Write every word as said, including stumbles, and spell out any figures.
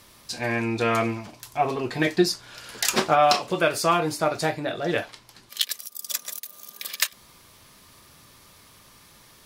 and um, other little connectors. Uh, I'll put that aside and start attacking that later.